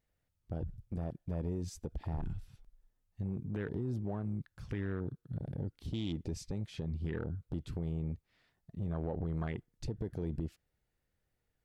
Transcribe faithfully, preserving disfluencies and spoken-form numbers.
but that that is the path. And there is one clear uh, key distinction here between, you know, what we might typically be